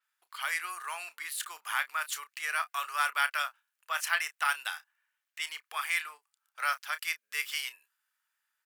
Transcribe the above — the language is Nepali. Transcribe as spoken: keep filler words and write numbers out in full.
खैरो रौँ बीचको भागमा छुट्टिएर अनुहारबाट पछाडि तान्दा तिनी पहेँलो र थकित देखिइन्।